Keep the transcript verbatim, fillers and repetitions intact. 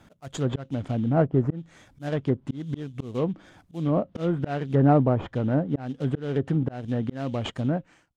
açılacak mı efendim? Herkesin merak ettiği bir durum. Bunu Özder Genel Başkanı, yani Özel Öğretim Derneği Genel Başkanı